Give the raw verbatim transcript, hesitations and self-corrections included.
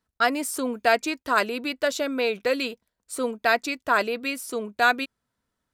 आनी सुंगटाची थाली बी तशें मेळटली सुंगटाची थाली बी सुंगटां बी